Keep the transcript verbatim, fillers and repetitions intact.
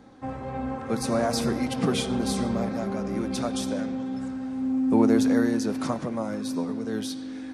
Lord, so I ask for each person in this room right now, God, that you would touch them. Lord, where there's areas of compromise, Lord, where there's